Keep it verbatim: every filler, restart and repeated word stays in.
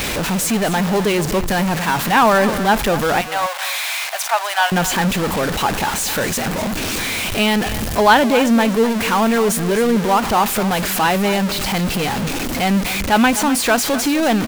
if I see that my whole day is booked and I have half an hour left over, I know that's probably not enough time to record a podcast, for example. And a lot of days my Google Calendar was literally blocked off from like five a.m. to ten p.m. And that might sound stressful to you, and